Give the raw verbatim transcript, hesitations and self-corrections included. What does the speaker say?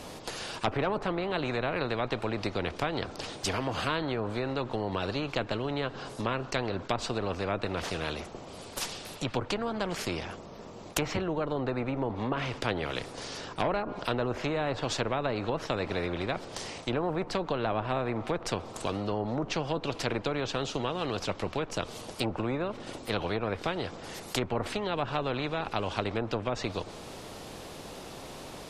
Aspiramos también a liderar el debate político en España. Llevamos años viendo cómo Madrid y Cataluña marcan el paso de los debates nacionales. ¿Y por qué no Andalucía? Que es el lugar donde vivimos más españoles. Ahora Andalucía es observada y goza de credibilidad, y lo hemos visto con la bajada de impuestos, cuando muchos otros territorios se han sumado a nuestras propuestas, incluido el Gobierno de España, que por fin ha bajado el I V A a los alimentos básicos.